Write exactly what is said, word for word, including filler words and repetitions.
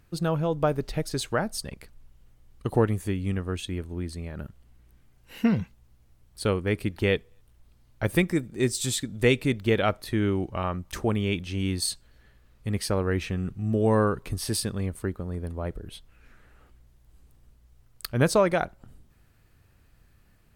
is now held by the Texas rat snake, according to the University of Louisiana. Hmm. So they could get, I think it's just, they could get up to um, twenty-eight G's in acceleration more consistently and frequently than Vipers. And that's all I got.